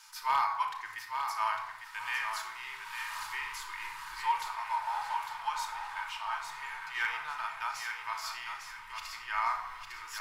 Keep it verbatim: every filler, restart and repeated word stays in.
Zwar Gott gewidmet sein, der Nähe zu ihm, der Weg zu ihm, sollte aber auch aus dem Äußerlichen erscheinen, die erinnern an das, was sie in wichtigen Jahren ihres